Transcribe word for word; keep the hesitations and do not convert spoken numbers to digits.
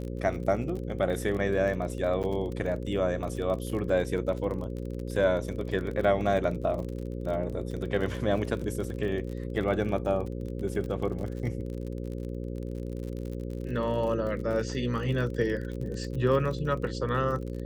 cantando, me parece una idea demasiado creativa, demasiado absurda de cierta forma. O sea, siento que él era un adelantado, la verdad. Siento que me, me da mucha tristeza que, que lo hayan matado, de cierta forma. No, la verdad, sí, imagínate, yo no soy una persona